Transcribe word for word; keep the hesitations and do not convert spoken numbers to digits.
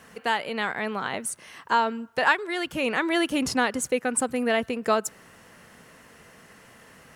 that in our own lives. Um, but I'm really keen. I'm really keen tonight to speak on something that I think God's